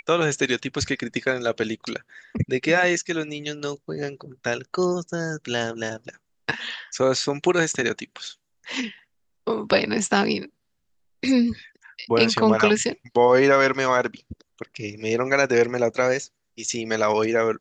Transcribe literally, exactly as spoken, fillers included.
todos los estereotipos que critican en la película. De que, ay, es que los niños no juegan con tal cosa, bla, bla, bla. So, son puros estereotipos. Oh, bueno, está bien. Bueno, En Xiomara, conclusión, voy a ir a verme Barbie, porque me dieron ganas de verme la otra vez, y sí, me la voy a ir a ver,